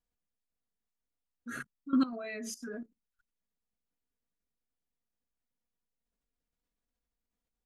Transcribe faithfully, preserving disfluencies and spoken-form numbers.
我也是。